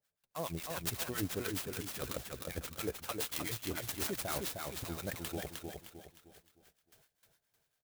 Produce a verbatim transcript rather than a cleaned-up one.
army army through to each other, each other, each other, bullet, bullet, you, you, you, you, out, out, to the next war.